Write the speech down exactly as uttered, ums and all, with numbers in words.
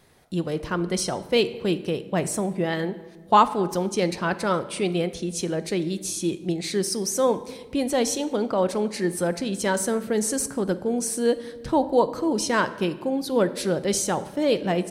以为他们的小费会给外送员。华府总检察长去年提起了这一起民事诉讼，并在新闻稿中指责这一家 San Francisco 的公司透过扣下给工作者的小费来